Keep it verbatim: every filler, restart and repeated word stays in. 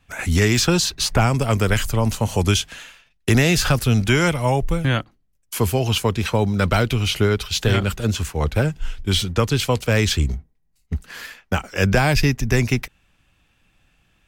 Jezus staande aan de rechterhand van God. Dus ineens gaat er een deur open. Ja. Vervolgens wordt hij gewoon naar buiten gesleurd, gestenigd ja. enzovoort. Hè? Dus dat is wat wij zien. Nou, en daar zit denk ik